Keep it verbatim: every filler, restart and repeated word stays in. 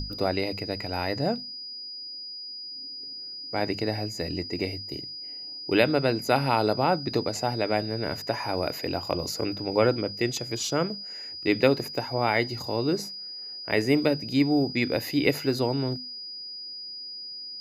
برضو عليها كده كالعادة. بعد كده هلزق الاتجاه التاني، ولما بلزقها على بعض بتبقى سهلة بقى ان انا افتحها واقفلها. خلاص انتوا مجرد ما بتنشف الشمع بتبدأوا تفتحوها عادي خالص. عايزين بقى تجيبوا بيبقى فيه قفل صغنن